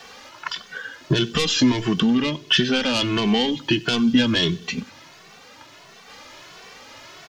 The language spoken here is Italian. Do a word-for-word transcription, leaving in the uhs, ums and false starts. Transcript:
Nel prossimo futuro ci saranno molti cambiamenti.